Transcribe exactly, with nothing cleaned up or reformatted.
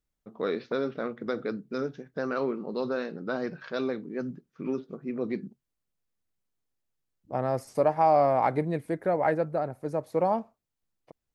كويس، لازم تعمل كده بجد، لازم تهتم قوي بالموضوع ده لان ده هيدخلك بجد فلوس رهيبة جدا. انا الصراحه عاجبني الفكره وعايز ابدا انفذها بسرعه.